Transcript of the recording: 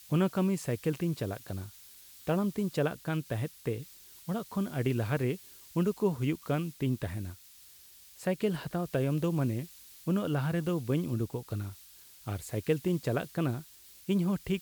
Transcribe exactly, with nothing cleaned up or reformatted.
ᱚᱱᱟ ᱠᱟᱹᱢᱤ ᱥᱟᱭᱠᱮᱞ ᱛᱤᱧ ᱪᱟᱞᱟᱜ ᱠᱟᱱᱟ᱾ ᱛᱟᱲᱟᱢ ᱛᱤᱧ ᱪᱟᱞᱟᱜ ᱠᱟᱱ ᱛᱟᱦᱮᱸᱫ ᱛᱮ ᱚᱲᱟᱜ ᱠᱷᱚᱱ ᱟᱹᱰᱤ ᱞᱟᱦᱟᱨᱮ ᱩᱰᱩᱠᱚᱜ ᱦᱩᱭᱩᱜ ᱠᱟᱱ ᱛᱤᱧ ᱛᱟᱦᱮᱱᱟ᱾ ᱥᱟᱭᱠᱮᱞ ᱦᱟᱛᱟᱣ ᱛᱟᱭᱚᱢ ᱫᱚ ᱢᱟᱱᱮ ᱩᱱᱟᱹᱜ ᱞᱟᱦᱟ ᱨᱮᱫᱚ ᱵᱟᱹᱧ ᱩᱰᱩᱠᱚᱜ ᱠᱟᱱᱟ ᱟᱨ ᱥᱟᱭᱠᱮᱞ ᱛᱤᱧ ᱪᱟᱞᱟᱜ ᱠᱟᱱᱟ᱾ ᱤᱧᱦᱚᱸ ᱴᱷᱤᱠ